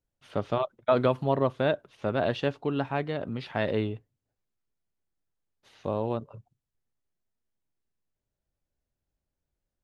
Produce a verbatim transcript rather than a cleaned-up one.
فجا في مرة فاق، فبقى شاف كل حاجة مش حقيقية. فهو